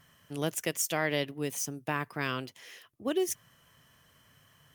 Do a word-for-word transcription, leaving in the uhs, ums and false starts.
Let's get started with some background. What is